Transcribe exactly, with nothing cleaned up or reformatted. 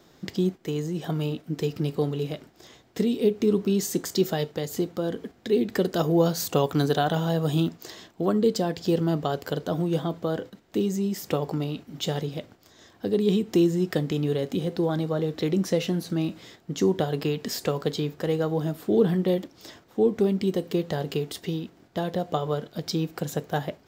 की तेज़ी हमें देखने को मिली है। Three eighty rupees sixty five पैसे पर ट्रेड करता हुआ स्टॉक नज़र आ रहा है। वहीं वनडे चार्ट की अगर मैं बात करता हूँ, यहाँ पर तेज़ी स्टॉक में जारी है। अगर यही तेज़ी कंटिन्यू रहती है तो आने वाले ट्रेडिंग सेशंस में जो टारगेट स्टॉक अचीव करेगा वो है फोर हंड्रेड, फोर ट्वेंटी तक के टारगेट्स भी टाटा पावर अचीव कर सकता है।